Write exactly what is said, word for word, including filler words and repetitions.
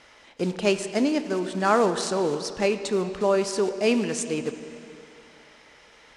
in case any of those narrow souls paid to employ so aimlessly the